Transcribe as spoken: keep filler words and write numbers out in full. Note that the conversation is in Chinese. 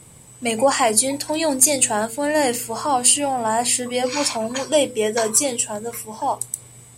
美国海军通用舰船分类符号是用来识别不同类别的舰船的符号。